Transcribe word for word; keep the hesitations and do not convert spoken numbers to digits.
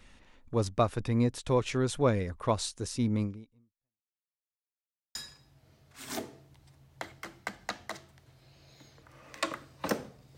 was buffeting its tortuous way across the seemingly...